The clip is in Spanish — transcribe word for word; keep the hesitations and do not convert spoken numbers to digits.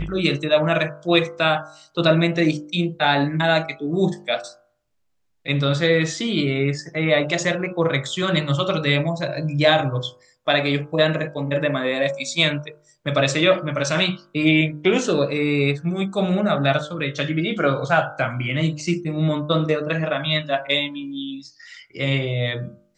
y él te da una respuesta totalmente distinta al nada que tú buscas. Entonces, sí, es, eh, hay que hacerle correcciones, nosotros debemos eh, guiarlos para que ellos puedan responder de manera eficiente. Me parece yo, me parece a mí. E incluso eh, es muy común hablar sobre ChatGPT, pero, o sea, también existen un montón de otras herramientas, Eminis, eh,